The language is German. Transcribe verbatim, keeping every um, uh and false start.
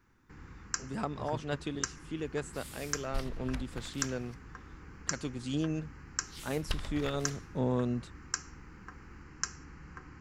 Wir haben auch natürlich viele Gäste eingeladen, um die verschiedenen Kategorien einzuführen und